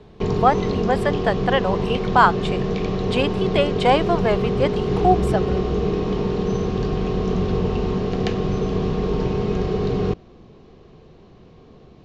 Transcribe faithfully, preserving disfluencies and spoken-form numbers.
one નિવસન તંત્રનો એક ભાગ છે, જેથી તે જૈવ વૈવિધ્યથી ખૂબ સમૃદ્ધ